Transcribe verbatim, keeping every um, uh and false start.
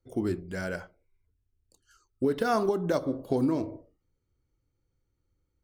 kuba eddala. Wetanga odda ku kkono